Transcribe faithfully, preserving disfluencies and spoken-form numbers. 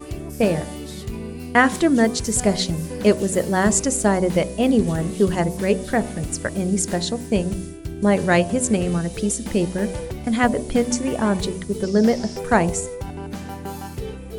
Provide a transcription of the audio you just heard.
Fair. After much discussion, it was at last decided that anyone who had a great preference for any special thing might write his name on a piece of paper and have it pinned to the object with the limit of price